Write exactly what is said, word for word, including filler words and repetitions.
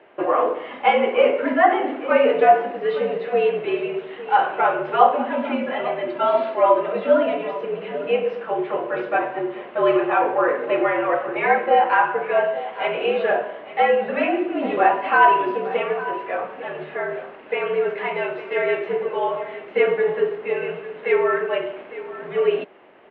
the world. And it presented quite a juxtaposition between babies uh, from developing countries and in the developed world, and it was really interesting because it gave this cultural perspective really without words. They were in North America, Africa, and Asia. And the baby from the U S, Hattie, was from San Francisco, and her family was kind of stereotypical San Franciscan. They were like, they were really